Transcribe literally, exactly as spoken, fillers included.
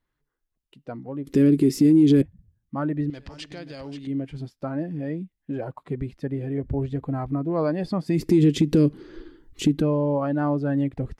keď tam boli v tej veľkej sieni, že mali by sme počkať a uvidíme, čo sa stane, hej? Že ako keby chceli Harryho použiť ako návnadu, ale nie som si istý, že či to, či to aj naozaj niekto